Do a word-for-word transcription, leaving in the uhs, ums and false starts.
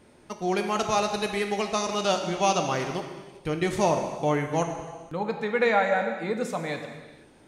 കൂളിമാട് പാലത്തിന്റെ ബീമുകൾ തകർന്നത് വിവാദമായിരുന്നു. Twenty four Kozhikode. ലോകത്തെവിടെയായാലും ഏത് സമയത്തും